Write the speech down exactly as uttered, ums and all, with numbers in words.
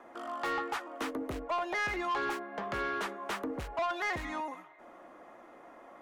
Only you, only you.